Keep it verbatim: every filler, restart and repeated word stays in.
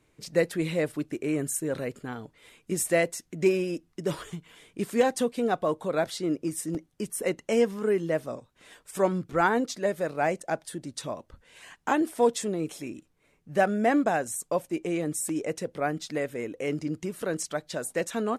that we have with the A N C right now is that they, the, if we are talking about corruption, it's in, it's at every level, from branch level right up to the top. Unfortunately, the members of the A N C at a branch level and in different structures that are not